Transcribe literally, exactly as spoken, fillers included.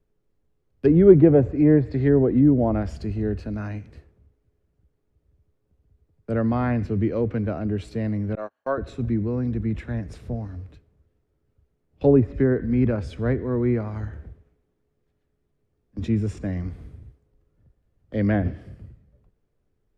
that you would give us ears to hear what you want us to hear tonight, that our minds would be open to understanding, that our hearts would be willing to be transformed. Holy Spirit, meet us right where we are. In Jesus' name, amen.